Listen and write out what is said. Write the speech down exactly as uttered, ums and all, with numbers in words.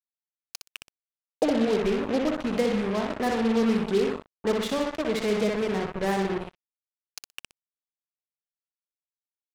Ũmũthĩ nĩgũtinda riũa na rũhuho rũingĩ na gũcoke gũcenjanie na mbura nene.